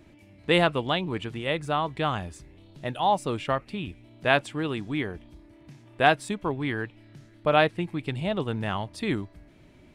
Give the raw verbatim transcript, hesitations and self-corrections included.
They have the language of the exiled guys, and also sharp teeth. That's really weird. That's super weird, but I think we can handle them now, too.